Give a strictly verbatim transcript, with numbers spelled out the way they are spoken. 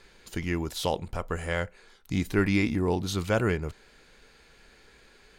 figure with salt and pepper hair. The thirty-eight-year-old is a veteran of